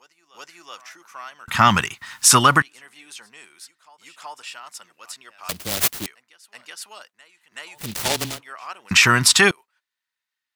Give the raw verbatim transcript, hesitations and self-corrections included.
Whether you love true crime or comedy, celebrity interviews or news, you call the shots on what's in your podcast. And guess what? Now you can call them on your auto insurance too.